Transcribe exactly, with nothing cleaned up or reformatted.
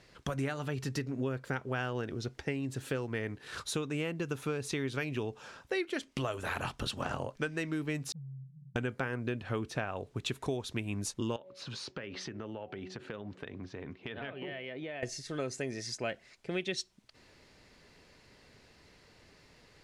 but the elevator didn't work that well and it was a pain to film in. So at the end of the first series of Angel, they just blow that up as well. Then they move into an abandoned hotel, which of course means lots of space in the lobby to film things in, you know? Oh, yeah, yeah, yeah. It's just one of those things. It's just like, can we just